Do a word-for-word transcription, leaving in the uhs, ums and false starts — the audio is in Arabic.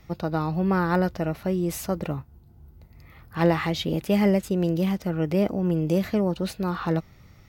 وتضعهما على طرفي الصدرة على حاشيتها التي من جهة الرداء ومن داخل، وتصنع حلق